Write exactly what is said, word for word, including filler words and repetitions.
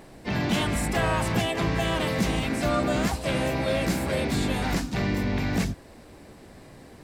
And the stars spangled banner hangs overhead with friction.